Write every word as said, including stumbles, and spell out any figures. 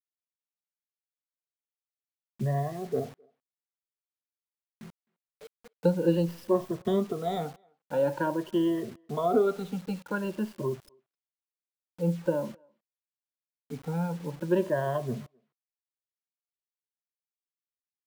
Nada. A gente se esforça tanto, né? Aí acaba que uma hora ou outra a gente tem que colher esses frutos. Então, então muito obrigado.